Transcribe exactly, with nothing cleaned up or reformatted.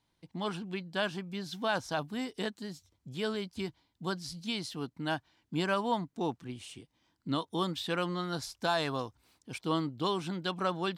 может быть, даже без вас, а вы это делаете вот здесь, вот на мировом поприще. Но он все равно настаивал, что он должен добровольцем